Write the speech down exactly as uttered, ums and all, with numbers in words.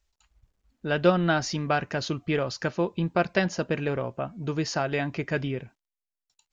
La donna s'imbarca sul piroscafo in partenza per l'Europa, dove sale anche Kadir.